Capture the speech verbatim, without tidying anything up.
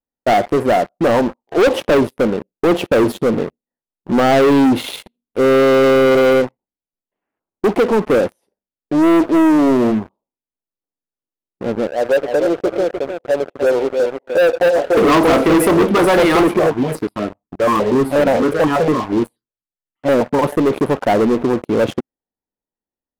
Exato, exato. Não, outros países também. Outros países também. Mas é... o que acontece? O, o... Agora até não sei Não, cara, porque eles são muito mais alinhados com a Rússia, sabe? Então, a Rússia é muito alinhada com a Rússia. É, eu posso ser meio equivocado, eu me equivoquei. Eu acho que